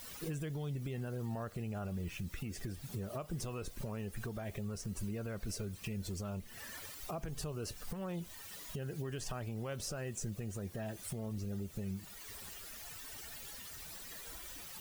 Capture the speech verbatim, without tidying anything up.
is there going to be another marketing automation piece? Because, you know, up until this point, if you go back and listen to the other episodes James was on, up until this point, you know, we're just talking websites and things like that, forms and everything.